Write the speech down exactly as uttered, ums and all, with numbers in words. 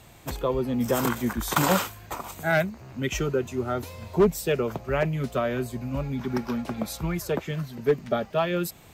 This covers any damage due to snow. And make sure that you have good set of brand new tires. You do not need to be going to these snowy sections with bad tires.